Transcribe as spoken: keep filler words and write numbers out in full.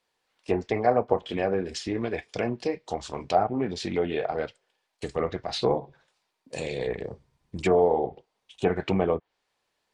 Que él tenga la oportunidad de decirme de frente, confrontarlo y decirle, oye, a ver, ¿qué fue lo que pasó? Eh, yo quiero que tú me lo